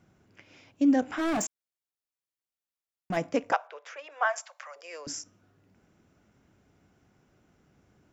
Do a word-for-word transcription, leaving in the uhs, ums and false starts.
In the past, it might take up to three months to produce.